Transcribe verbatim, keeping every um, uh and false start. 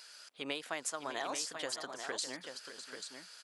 He may find someone else suggested the prisoner.